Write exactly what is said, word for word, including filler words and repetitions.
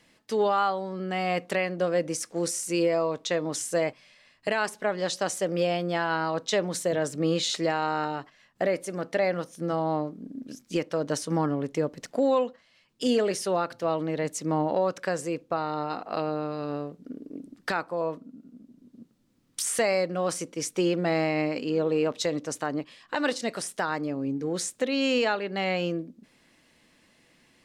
aktualne trendove, diskusije, o čemu se raspravlja, šta se mijenja, o čemu se razmišlja. Recimo trenutno je to da su monoliti opet cool ili su aktualni recimo otkazi, pa uh, kako se nositi s time ili općenito stanje. Ajmo reći neko stanje u industriji, ali ne in...